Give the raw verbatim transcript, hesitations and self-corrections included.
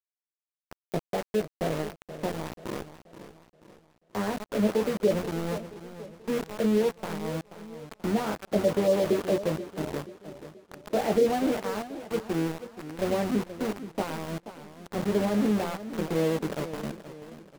And it will be given to you. Seek and you will find. Knock and the door will be opened to you. For everyone who asks receives, the one who seeks finds, and to the one who knocks the door will be opened.